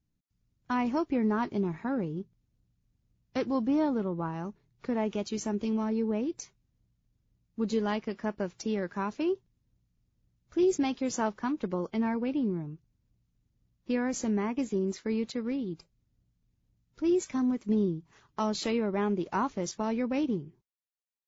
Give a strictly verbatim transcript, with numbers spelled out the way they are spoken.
I hope you're not in a hurry. It will be a little while. Could I get you something while you wait? Would you like a cup of tea or coffee? Please make yourself comfortable in our waiting room. Here are some magazines for you to read. Please come with me. I'll show you around the office while you're waiting.